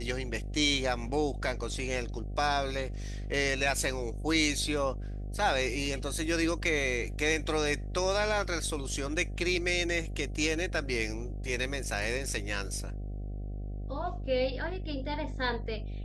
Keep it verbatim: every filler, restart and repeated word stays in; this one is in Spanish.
ellos investigan, buscan, consiguen el culpable, eh, le hacen un juicio, ¿sabes? Y entonces yo digo que, que dentro de toda la resolución de crímenes que tiene, también tiene mensaje de enseñanza. Ok, oye, qué interesante.